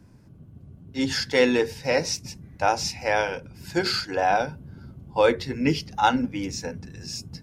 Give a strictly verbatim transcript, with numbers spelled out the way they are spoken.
Ich stelle fest, dass Herr Fischler heute nicht anwesend ist.